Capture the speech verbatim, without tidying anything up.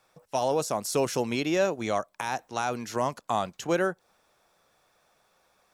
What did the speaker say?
Follow us on social media. We are at Loud and Drunk on Twitter.